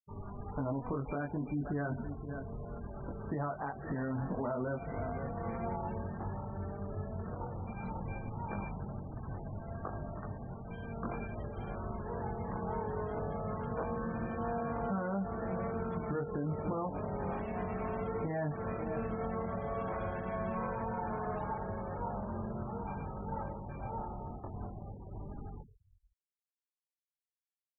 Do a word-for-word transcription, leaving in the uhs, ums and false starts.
And I'm going to put it back in G P S. See how it acts here where I live. Uh, drifting. Well, yeah.